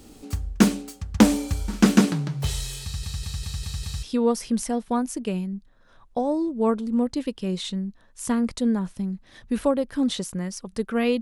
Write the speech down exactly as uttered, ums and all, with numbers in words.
He was himself once again. All worldly mortification sank to nothing before the consciousness of the great